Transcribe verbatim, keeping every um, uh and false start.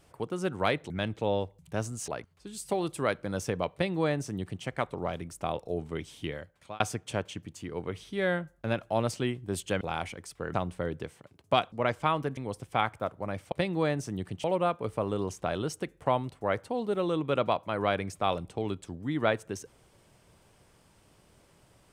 What does it write? Mental doesn't like. So just told it to write me an essay about penguins, and you can check out the writing style over here. Classic ChatGPT over here. And then honestly, this Gemini Flash expert sounds very different. But what I found interesting was the fact that when I followed penguins, and you can follow it up with a little stylistic prompt where I told it a little bit about my writing style and told it to rewrite this